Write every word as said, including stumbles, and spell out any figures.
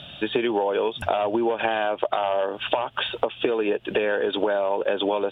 the City Royals. Uh, we will have our Fox affiliate there as well, as well as